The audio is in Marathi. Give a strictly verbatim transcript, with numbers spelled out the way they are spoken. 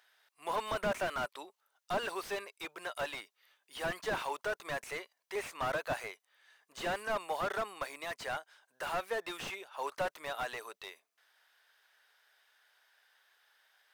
मुहम्मदाचा नातू अल हुसेन इब्न अली यांच्या हौतात्म्याचे ते स्मारक आहे, ज्यांना मोहर्रम महिन्याच्या दहाव्या दिवशी हौतात्म्य आले होते.